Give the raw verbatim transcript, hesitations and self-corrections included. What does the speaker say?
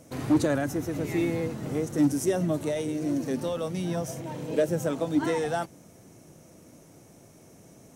Muchas gracias, es así este entusiasmo que hay entre todos los niños, gracias al comité de damas.